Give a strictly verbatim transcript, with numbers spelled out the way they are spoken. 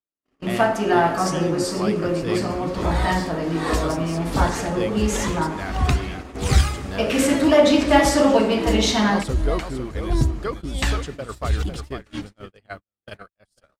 Infatti la cosa di questo libro, di cui sono molto contenta del libro con la mia infanzia lunghissima, è che se tu leggi il testo lo puoi mettere in scena.